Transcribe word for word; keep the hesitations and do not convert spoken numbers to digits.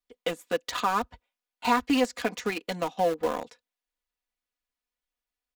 is the top happiest country in the whole world.